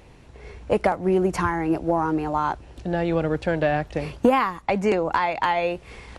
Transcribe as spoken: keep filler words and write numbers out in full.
It got really tiring. It wore on me a lot. And now you want to return to acting? Yeah, I do. I, I